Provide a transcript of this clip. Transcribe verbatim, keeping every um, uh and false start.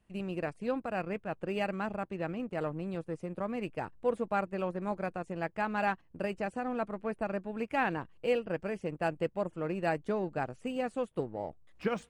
de inmigración para repatriar más rápidamente a los niños de Centroamérica. Por su parte, los demócratas en la Cámara rechazaron la propuesta republicana. El representante por Florida, Joe García, sostuvo: Just